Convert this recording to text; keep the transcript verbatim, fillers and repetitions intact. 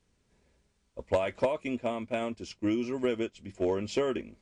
Apply caulking compound to screws or rivets before inserting.